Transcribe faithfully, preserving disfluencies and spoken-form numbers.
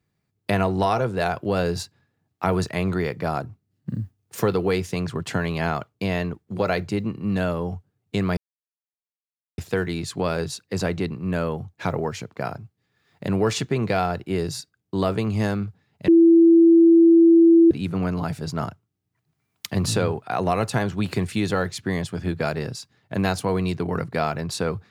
And a lot of that was I was angry at God mm. for the way things were turning out. And what I didn't know in my thirties was, is I didn't know how to worship God. And worshiping God is loving him and even when life is not. And mm-hmm. so a lot of times we confuse our experience with who God is. And that's why we need the Word of God. And so